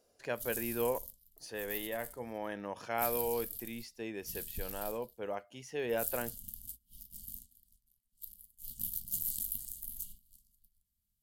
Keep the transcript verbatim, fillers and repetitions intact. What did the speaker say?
que ha perdido, se veía como enojado, triste y decepcionado, pero aquí se veía tranquilo.